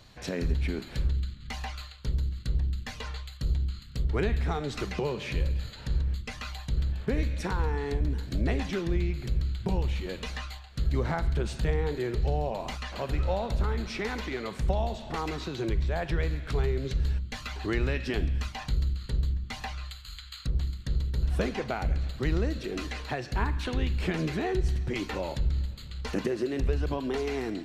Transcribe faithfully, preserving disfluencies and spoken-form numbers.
Tell you the truth. When it comes to bullshit, big time, major league bullshit, you have to stand in awe of the all-time champion of false promises and exaggerated claims, religion. Think about it. Religion has actually convinced people that there's an invisible man